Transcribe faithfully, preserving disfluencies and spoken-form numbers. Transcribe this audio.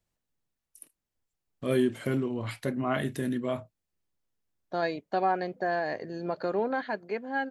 طيب حلو، هحتاج معاه ايه تاني بقى؟ طيب طبعا انت المكرونة هتجيبها